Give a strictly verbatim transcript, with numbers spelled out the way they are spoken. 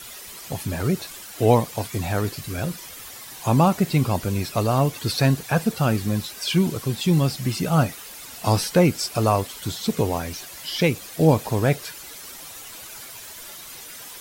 of merit or of inherited wealth, are marketing companies allowed to send advertisements through a consumer's B C I? Are states allowed to supervise, shape, or correct